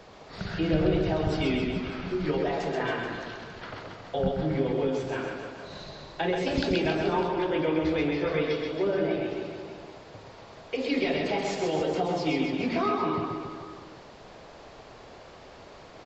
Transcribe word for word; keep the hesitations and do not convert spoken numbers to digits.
It only tells you who you're better than or who you're worse than. And it seems to me that's not really going to encourage learning. If you get a test score that tells you you can't